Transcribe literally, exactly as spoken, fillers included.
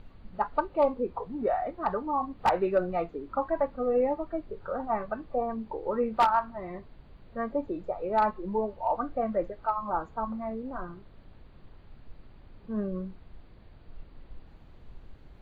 Đặt bánh kem thì cũng dễ mà đúng không? Tại vì gần nhà chị có cái bakery á, có cái cửa hàng bánh kem của Rivan nè, nên cái chị chạy ra chị mua một ổ bánh kem về cho con là xong ngay mà. Ừ.